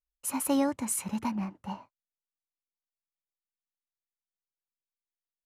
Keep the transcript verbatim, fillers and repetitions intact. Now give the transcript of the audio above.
させようとするだなんて。